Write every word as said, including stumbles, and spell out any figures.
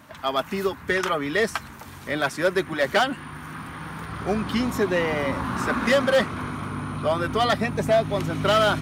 abatido Pedro Avilés en la ciudad de Culiacán, un quince de septiembre, donde toda la gente estaba concentrada